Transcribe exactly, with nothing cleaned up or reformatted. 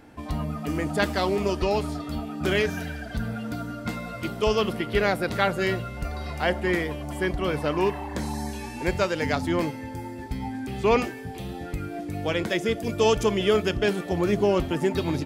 En Menchaca uno, dos, tres. Y todos los que quieran acercarse a este centro de salud, en esta delegación. Son cuarenta y seis punto ocho millones de pesos, como dijo el presidente municipal.